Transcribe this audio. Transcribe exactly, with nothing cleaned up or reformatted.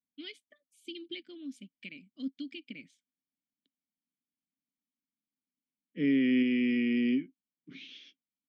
No es tan simple como se cree. ¿O tú qué crees? Eh,